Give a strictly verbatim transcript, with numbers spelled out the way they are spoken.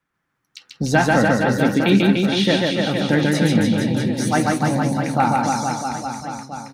Zephyr is the eighth ship of thirteen, slightly class.